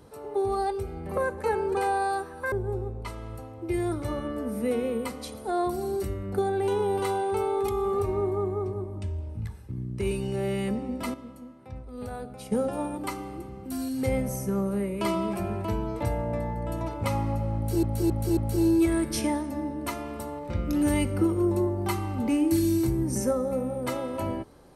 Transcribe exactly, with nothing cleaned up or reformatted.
buồn qua cơn mơ đưa hồn về trong cô liêu. Tình em lạc trốn mê rồi, nhớ chăng người cũ đi rồi.